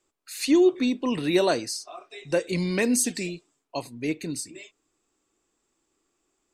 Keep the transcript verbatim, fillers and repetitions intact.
Few people realize the immensity of vacancy.